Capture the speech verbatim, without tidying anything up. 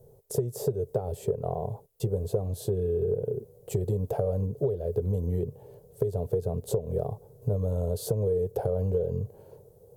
这一次的大选啊，基本上是决定台湾未来的命运，非常非常重要。那么身为台湾人，